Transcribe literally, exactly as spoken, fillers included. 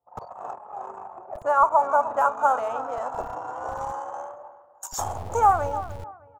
这样轰的比较可怜一点。第二名